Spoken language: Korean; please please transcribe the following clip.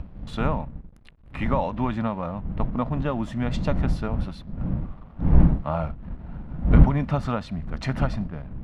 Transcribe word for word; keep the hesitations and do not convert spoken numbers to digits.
없어요. 귀가 어두워지나 봐요. 덕분에 혼자 웃으며 시작했어요. 하셨습니다. 아, 왜 본인 탓을 하십니까? 제 탓인데.